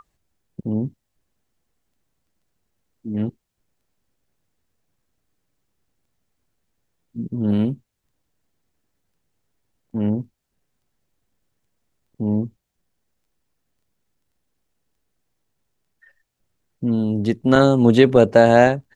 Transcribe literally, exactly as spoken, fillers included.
हम्म। हम्म। हम्म। हम्म। हम्म। हम्म, जितना मुझे पता है